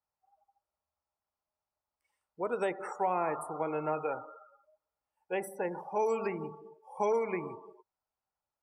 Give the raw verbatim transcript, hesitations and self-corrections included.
What do they cry to one another? They say, "Holy, holy